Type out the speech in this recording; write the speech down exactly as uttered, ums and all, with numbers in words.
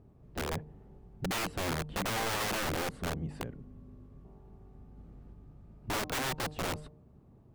で、B さんは気が悪い様子を見せる。仲間たちは